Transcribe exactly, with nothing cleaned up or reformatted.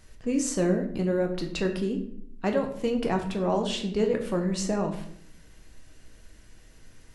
"Please, sir," interrupted Turkey, "I don't think, after all, she did it for herself."